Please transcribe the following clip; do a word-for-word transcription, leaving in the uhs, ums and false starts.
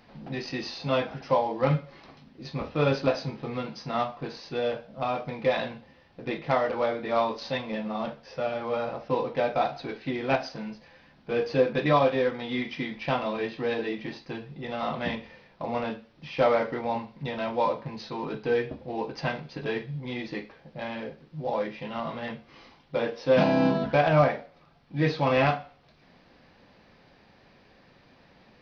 This is Snow Patrol Run. It's my first lesson for months now because uh, I've been getting a bit carried away with the old singing, like, so uh, I thought I'd go back to a few lessons. But uh, but the idea of my YouTube channel is really just to, you know what I mean, I want to show everyone, you know, what I can sort of do or attempt to do music uh, wise, you know what I mean. But uh, but anyway, this one out.